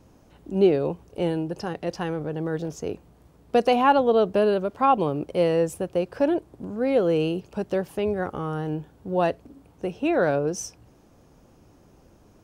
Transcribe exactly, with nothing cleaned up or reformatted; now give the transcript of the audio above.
new in the time, a time of an emergency. But they had a little bit of a problem, is that they couldn't really put their finger on what the heroes